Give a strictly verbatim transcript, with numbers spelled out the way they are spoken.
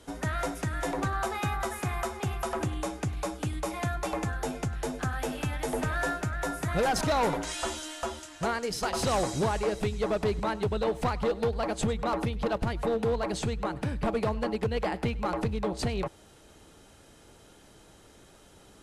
Let's go. And it's like so. Why do you think you're a big man? You're a little fag, you look like a twig man. Thinking a pipe full more like a swig man. Carry on, then you're gonna get a dig man. Thinking you're tame.